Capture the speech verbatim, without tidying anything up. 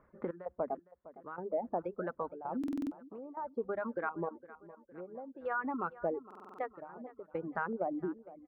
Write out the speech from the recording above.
Thriller படம். வாங்க கதைக்குள்ள போகலாம். மீனாட்சிபுரம் கிராமம். வெள்ளந்தியான மக்கள். இந்த கிராமத்து பெண் தான் வள்ளி.